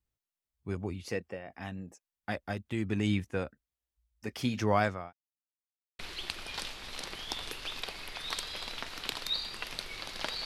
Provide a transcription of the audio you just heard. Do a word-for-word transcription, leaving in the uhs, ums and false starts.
with what you said there. And I, I do believe that the key driver